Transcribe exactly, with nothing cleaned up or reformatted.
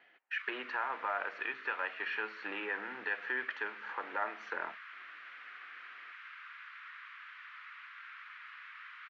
Später war es österreichisches Lehen der Vögte von Landser.